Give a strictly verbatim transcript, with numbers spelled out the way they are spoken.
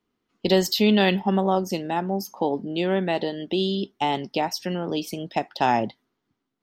It has two known homologs in mammals called neuromedin B and gastrin-releasing peptide.